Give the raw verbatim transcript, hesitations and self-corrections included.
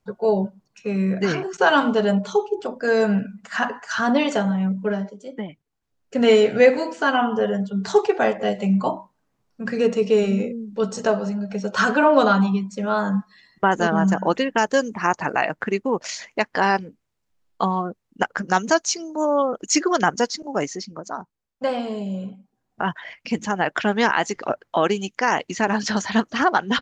그리고 그 네, 한국 사람들은 턱이 조금 가, 가늘잖아요. 뭐라 해야 되지? 네. 근데 외국 사람들은 좀 턱이 발달된 거? 그게 되게 음, 멋지다고 생각해서 다 그런 건 아니겠지만 맞아, 맞아. 좀 어딜 가든 다 달라요. 그리고 약간, 어, 나, 그 남자친구, 지금은 남자친구가 있으신 거죠? 네. 아, 괜찮아요. 그러면 아직 어, 어리니까 이 사람 저 사람 다 만나